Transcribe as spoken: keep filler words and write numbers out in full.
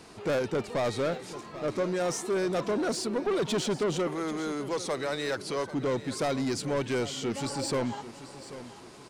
te, te twarze. Natomiast, natomiast w ogóle cieszy to, że wrocławianie jak co roku dopisali, jest młodzież, wszyscy są